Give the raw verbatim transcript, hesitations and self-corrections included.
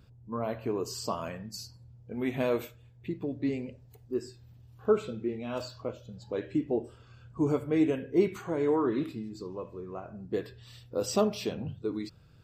miraculous signs, and we have people being, this person being asked questions by people who have made an a priori, to use a lovely Latin bit, assumption that we